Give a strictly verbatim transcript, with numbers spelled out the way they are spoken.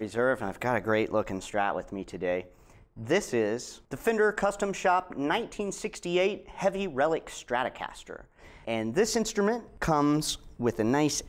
Reserve, and I've got a great looking Strat with me today. This is the Fender Custom Shop nineteen sixty-eight Heavy Relic Stratocaster. And this instrument comes with a nice